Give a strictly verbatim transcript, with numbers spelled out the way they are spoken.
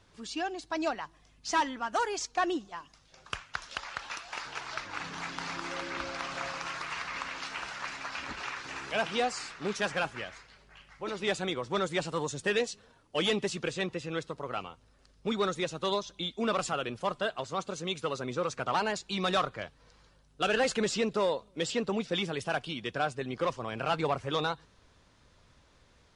Fusión española, Salvador Escamilla. Gracias, muchas gracias. Buenos días, amigos, buenos días a todos ustedes, oyentes y presentes en nuestro programa. Muy buenos días a todos y una abraçada ben forta als nostres amics de les emisores catalanas y Mallorca. La verdad es que me siento, me siento muy feliz al estar aquí, detrás del micrófono, en Radio Barcelona,